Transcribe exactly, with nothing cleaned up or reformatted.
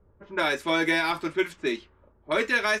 Da ist Folge achtundfünfzig. Heute reist